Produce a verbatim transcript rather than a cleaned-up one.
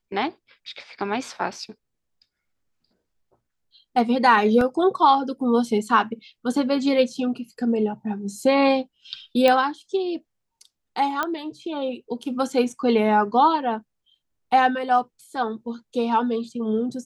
né? Acho que fica mais fácil. É verdade, eu concordo com você, sabe? Você vê direitinho o que fica melhor pra você. E eu acho que é realmente o que você escolher agora é a melhor opção, porque realmente tem muitos